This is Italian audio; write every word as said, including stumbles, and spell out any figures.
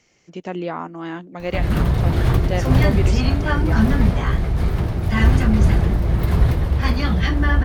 di italiano, eh, magari anche, non so, un vero un po' di ristorante italiano. 건너입니다. 다음 정류장은 한영 한마음